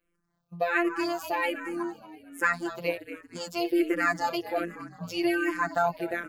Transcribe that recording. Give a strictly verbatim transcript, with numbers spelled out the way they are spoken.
ᱵᱟᱨᱜᱮᱞ ᱥᱟᱭ ᱯᱩᱱ ᱥᱟᱹᱦᱤᱛ ᱨᱮ ᱤᱡᱮᱵᱷᱤᱛ ᱨᱟᱡᱽᱟᱹᱨᱤ ᱠᱷᱚᱱ ᱡᱤᱨᱟᱹᱣᱮ ᱦᱟᱛᱟᱣ ᱠᱮᱫᱟ᱾